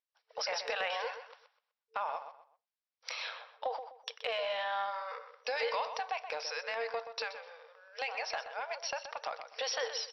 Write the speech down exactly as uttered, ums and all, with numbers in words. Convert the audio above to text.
Ska jag spela in? Ja. Och eh, det har ju gått en vecka, så det har ju gått länge sedan. Det har vi inte sett på ett tag. Precis.